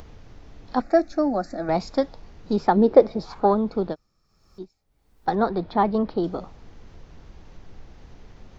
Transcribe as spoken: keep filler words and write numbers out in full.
After Cho was arrested, he submitted his phone to the police, but not the charging cable.